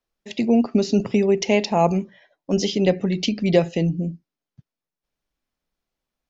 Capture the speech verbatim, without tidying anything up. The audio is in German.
Beschäftigung müssen Priorität haben und sich in der Politik wiederfinden.